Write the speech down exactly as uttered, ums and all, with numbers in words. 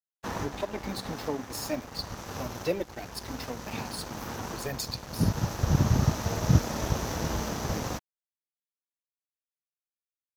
Republicans controlled the Senate, while the Democrats controlled the House of Representatives.